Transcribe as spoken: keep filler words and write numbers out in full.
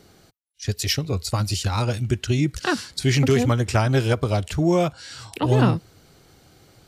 schätze ich schon so zwanzig Jahre im Betrieb. Ach, zwischendurch okay. mal eine kleine Reparatur. Ach, und ja.